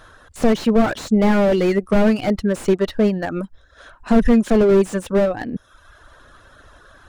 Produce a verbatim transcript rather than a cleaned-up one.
so she watched narrowly the growing intimacy between them, hoping for Louise's ruin.